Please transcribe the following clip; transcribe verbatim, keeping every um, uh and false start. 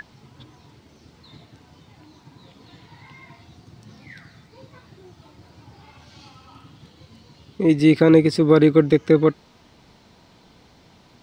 এই যে এখানে কিছু বাড়িঘর দেখতে পাচ্ছি।